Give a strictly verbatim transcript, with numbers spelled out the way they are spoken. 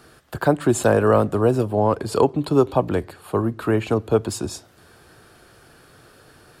The countryside around the reservoir is open to the public for recreational purposes.